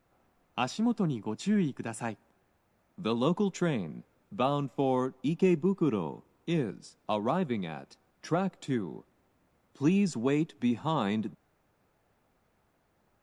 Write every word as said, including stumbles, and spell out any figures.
足元にご注意ください。The local train bound for Ikebukuro is arriving at track two. Please wait behind